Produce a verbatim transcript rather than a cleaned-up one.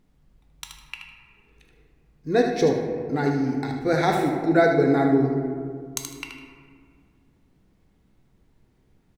Netsɔ nayi aƒe hafi kuɖagbe naɖo.